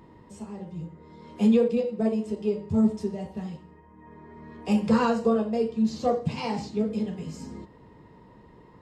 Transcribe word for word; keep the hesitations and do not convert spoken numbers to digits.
inside of you. And you're getting ready to give birth to that thing. And God's going to make you surpass your enemies.